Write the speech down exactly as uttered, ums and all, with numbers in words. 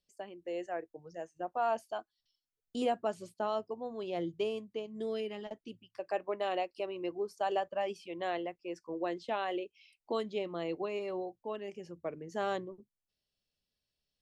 esta gente debe saber cómo se hace esa pasta. Y la pasta estaba como muy al dente, no era la típica carbonara que a mí me gusta, la tradicional, la que es con guanciale, con yema de huevo, con el queso parmesano.